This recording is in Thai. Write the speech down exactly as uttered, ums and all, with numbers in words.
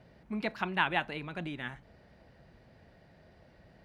มึงเก็บคำด่าไปด่าตัวเองมันก็ดีนะ